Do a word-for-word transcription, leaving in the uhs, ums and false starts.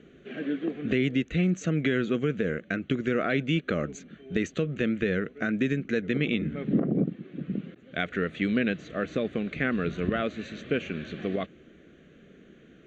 They detained some girls over there and took their I D cards. They stopped them there and didn't let them in. After a few minutes, our cell phone cameras aroused the suspicions of the Waqf.